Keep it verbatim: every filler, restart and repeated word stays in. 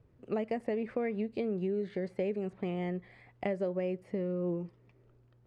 like I said before, you can use your savings plan as a way to